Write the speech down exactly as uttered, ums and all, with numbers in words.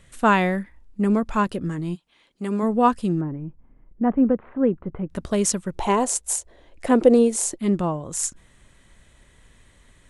Fire, no more pocket money, no more walking money, nothing but sleep to take the place of repasts, companies, and balls.